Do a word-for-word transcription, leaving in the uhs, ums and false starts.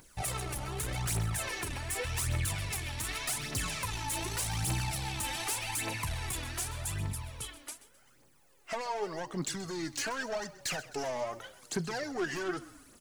Hello and welcome to the Terry White Tech Blog. Today we're here to